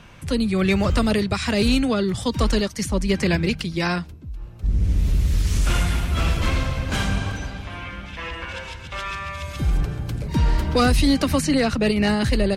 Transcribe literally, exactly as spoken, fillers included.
وطني لمؤتمر البحرين والخطة الاقتصادية الأمريكية. وفي تفاصيل أخبارنا خلال